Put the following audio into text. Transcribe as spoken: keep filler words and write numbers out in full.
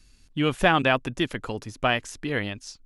You have found out the difficulties by experience.